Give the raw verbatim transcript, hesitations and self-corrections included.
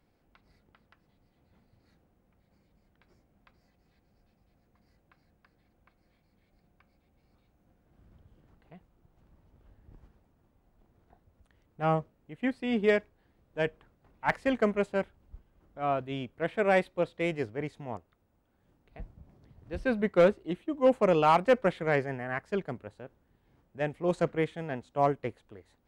Okay. Now, if you see here that axial compressor, uh, the pressure rise per stage is very small. Okay. This is because if you go for a larger pressure rise in an axial compressor, then flow separation and stall takes place.